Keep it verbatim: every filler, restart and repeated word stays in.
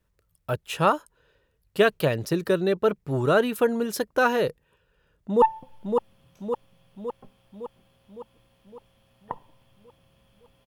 अच्छा, क्या कैंसिल करने पर पूरा रिफ़ंड मिल सकता है? मु मु मु मु मु मु मु